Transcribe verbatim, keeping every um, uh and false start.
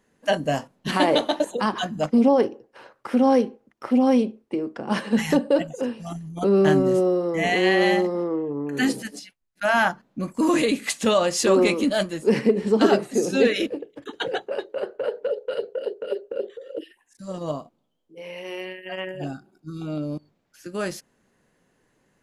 なんだ。はい。そうあ、なんだ。黒い、黒い、黒いっていうか あ、やっぱりそう思うったんですーね。ん、うーん。私たちは向こうへ行くと衝撃うん。なんですよ。そうあ、ですよね。薄い。そう。ねえ。だから、うん、すごい